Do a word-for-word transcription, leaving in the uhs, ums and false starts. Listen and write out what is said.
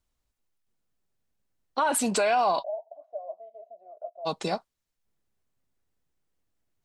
아, 진짜요? 어, 혹시 어디 계신지 어때요?